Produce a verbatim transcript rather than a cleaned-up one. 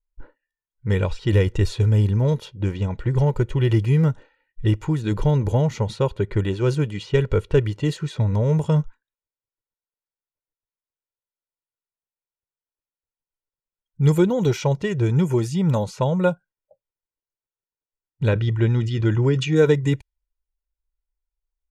Mais lorsqu'il a été semé, il monte, devient plus grand que tous les légumes, et pousse de grandes branches en sorte que les oiseaux du ciel peuvent habiter sous son ombre. Nous venons de chanter de nouveaux hymnes ensemble. La Bible nous dit de louer Dieu avec des